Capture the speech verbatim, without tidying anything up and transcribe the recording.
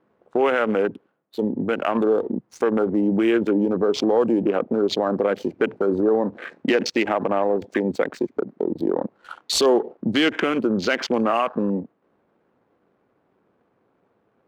vorher mit, so mit anderen Firmen wie wir, so Universal Audio, die hatten nur zweiunddreißig Bit Version, jetzt die haben alle vierundsechzig Bit Version. So, wir könnten in sechs Monaten